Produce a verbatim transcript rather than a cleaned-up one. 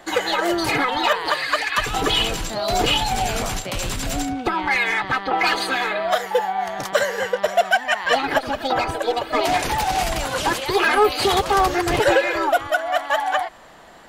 Toma, pa' tu casa. Mira, Josefina, si tienes faena. ¡Hostia, un cheto! ¡Me he muerto!